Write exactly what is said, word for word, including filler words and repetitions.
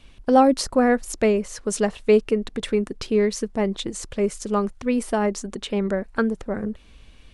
A large square of space was left vacant between the tiers of benches placed along three sides of the chamber and the throne.